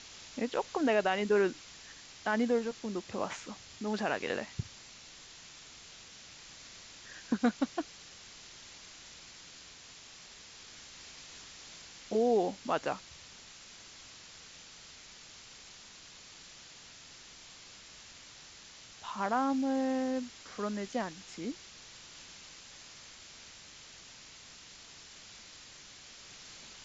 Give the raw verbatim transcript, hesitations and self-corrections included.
조금 내가 난이도를 난이도를 조금 높여봤어. 너무 잘하길래. 오, 맞아. 바람을 불어내지 않지?